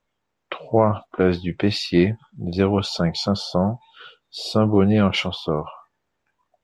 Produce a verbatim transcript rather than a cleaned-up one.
trois place du Pessier, zéro cinq, cinq cents Saint-Bonnet-en-Champsaur